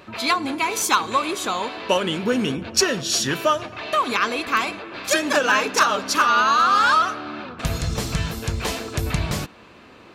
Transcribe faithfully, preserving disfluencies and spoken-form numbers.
只要您敢小露一手，包您威名震十方。豆芽擂台真的来找茬。